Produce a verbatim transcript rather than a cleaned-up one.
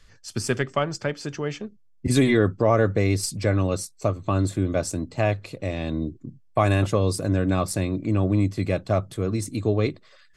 specific funds type situation? These are your broader base generalist type of funds who invest in tech and financials, and they're now saying, you know, we need to get up to at least equal weight.